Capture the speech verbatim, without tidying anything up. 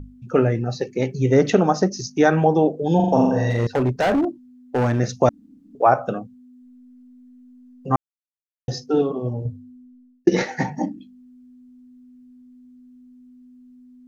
y no sé qué, y de hecho nomás existía el modo uno de solitario o en Squad cuatro. No, esto...